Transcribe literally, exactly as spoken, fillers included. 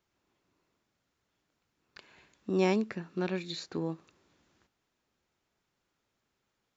нянька на рождество